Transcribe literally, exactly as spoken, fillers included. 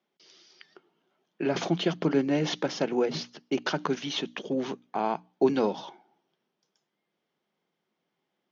La frontière polonaise passe à l'ouest et Cracovie se trouve à au nord.